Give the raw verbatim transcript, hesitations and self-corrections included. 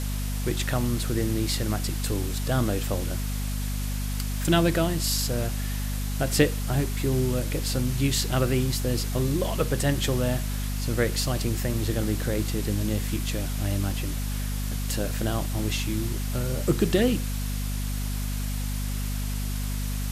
which comes within the Cinematic Tools download folder. For now though guys, uh, that's it. I hope you'll uh, get some use out of these. There's a lot of potential there. Some very exciting things are going to be created in the near future, I imagine. But uh, for now, I wish you uh, a good day.